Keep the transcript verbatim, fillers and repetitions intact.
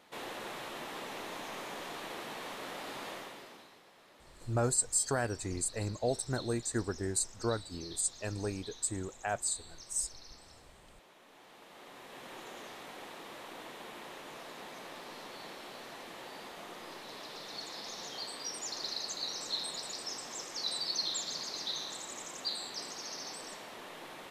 Most strategies aim ultimately to reduce drug use and lead to abstinence.